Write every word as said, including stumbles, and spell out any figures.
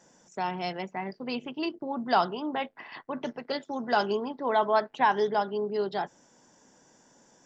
ऐसा है वैसा है। So basically food blogging, but वो टिपिकल फूड ब्लॉगिंग नहीं, थोड़ा बहुत ट्रैवल ब्लॉगिंग भी हो जाता